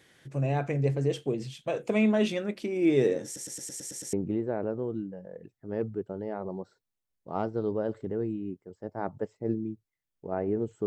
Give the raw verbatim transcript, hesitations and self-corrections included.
Tipo, né, aprender a fazer as coisas. Mas também imagino que الإنجليز أعلنوا ال- الحماية البريطانية على مصر، وعزلوا بقى الخديوي، كان ساعتها عباس حلمي، وعينوا